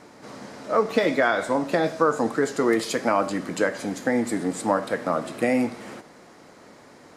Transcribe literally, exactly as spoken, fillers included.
Okay guys, well I'm Kenneth Burr from Crystal Age Technology Projection Screens using Smart Technology Gain.